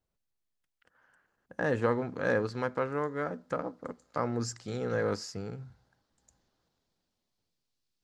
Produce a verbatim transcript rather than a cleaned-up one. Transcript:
É, jogo, é, uso mais pra jogar e tal, pra, pra musiquinha, um negócio assim.